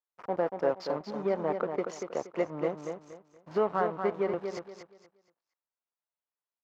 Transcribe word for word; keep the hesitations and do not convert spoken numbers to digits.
Fondateurs sont Liliana Kotevska-Plevnes, Zoran Veljanovski.